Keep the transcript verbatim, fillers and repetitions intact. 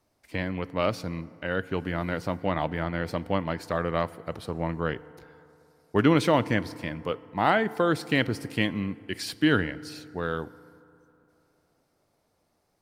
Can with Les and Eric, you'll be on there at some point. I'll be on there at some point. Mike started off episode one great. We're doing a show on Campus to Canton, but my first Campus to Canton experience, where